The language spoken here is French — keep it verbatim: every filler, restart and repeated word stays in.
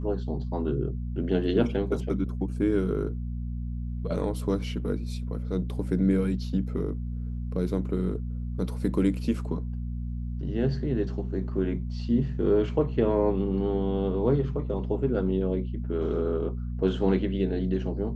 Ouais, ils sont en train de de bien vieillir quand même, quoi, tu pas vois? de trophée, heu, bah, non, en soi, je sais pas si s'ils pourraient faire ça, de trophée de meilleure équipe, heu, par exemple, heu, un trophée collectif, quoi. Et est-ce qu'il y a des trophées collectifs? Heu, je crois qu'il y a un, mmh, ouais, je crois qu'il y a un trophée de la meilleure équipe, heu, bah, c'est souvent l'équipe qui gagne la Ligue des champions.